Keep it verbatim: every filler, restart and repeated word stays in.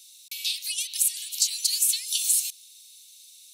Every episode of JoJo's Circus.